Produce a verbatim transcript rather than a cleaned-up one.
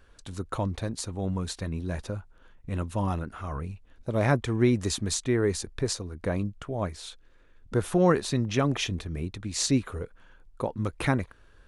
of the contents of almost any letter in a violent hurry that I had to read this mysterious epistle again twice, before its injunction to me to be secret got mechanical.